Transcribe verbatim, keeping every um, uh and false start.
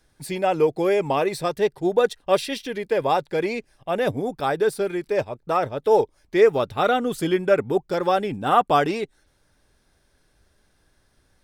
સી.ના લોકોએ મારી સાથે ખૂબ જ અશિષ્ટ રીતે વાત કરી અને હું કાયદેસર રીતે હકદાર હતો તે વધારાનું સિલિન્ડર બુક કરવાની ના પાડી.